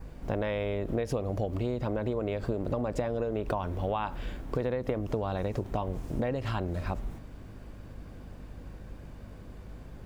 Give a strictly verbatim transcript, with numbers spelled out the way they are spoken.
แต่ในในส่วนของผมที่ทำหน้าที่วันนี้ก็คือมันต้องมาแจ้งเรื่องนี้ก่อนเพราะว่าเพื่อจะได้เตรียมตัวอะไรได้ถูกต้องได้ได้ทันนะครับ